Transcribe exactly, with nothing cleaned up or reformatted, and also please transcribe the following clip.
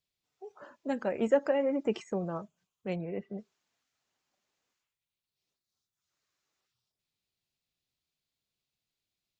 なんか居酒屋で出てきそうなメニューですね。